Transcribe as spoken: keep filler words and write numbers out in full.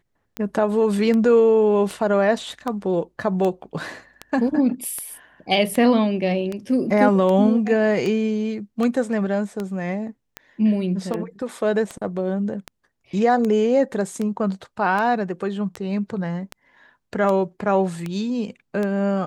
Eu tava ouvindo Faroeste Cabo- Caboclo. Putz, essa é longa, hein? Tu, É a tu longa e muitas lembranças, né? Eu sou muita. muito fã dessa banda. E a letra, assim, quando tu para, depois de um tempo, né, pra, ou- pra ouvir.